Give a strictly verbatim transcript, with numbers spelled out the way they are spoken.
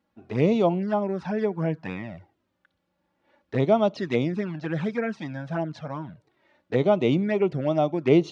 내 역량으로 살려고 할 때 내가 마치 내 인생 문제를 해결할 수 있는 사람처럼 내가 내 인맥을 동원하고 내